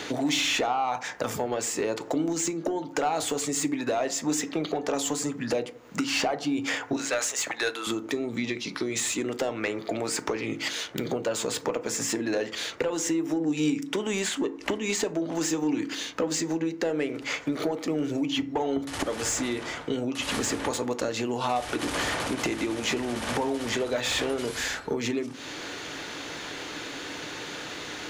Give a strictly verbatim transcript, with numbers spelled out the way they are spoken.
rushar da forma certa, como você encontrar a sua sensibilidade. Se você quer encontrar a sua sensibilidade, deixar de usar a sensibilidade dos outros, tem um vídeo aqui que eu ensino também como você pode encontrar a sua própria sensibilidade para você evoluir. Tudo isso, tudo isso é bom para você evoluir. Para você evoluir também, encontre um H U D bom para você, um H U D que você possa botar gelo rápido, entendeu? Um gelo bom, um gelo agachando, ou gelo